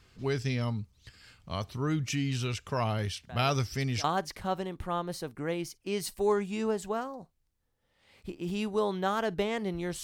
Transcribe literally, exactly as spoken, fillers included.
with him uh, through Jesus Christ right. by the finished. God's covenant promise of grace is for you as well. He, he will not abandon your